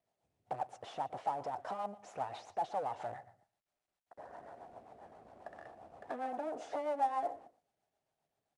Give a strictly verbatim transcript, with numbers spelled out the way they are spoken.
That's shopify.com slash special offer. Uh, don't say that.